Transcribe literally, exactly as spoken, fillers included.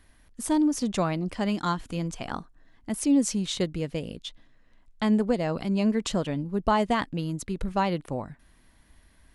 The son was to join in cutting off the entail, as soon as he should be of age, and the widow and younger children would by that means be provided for.